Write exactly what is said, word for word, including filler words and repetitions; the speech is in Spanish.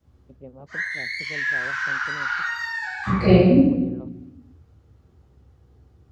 Mi prima por se ha bastante en eso. Ok.